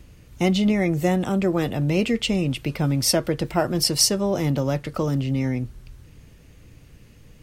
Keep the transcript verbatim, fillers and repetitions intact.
Engineering then underwent a major change, becoming separate departments of civil and electrical engineering.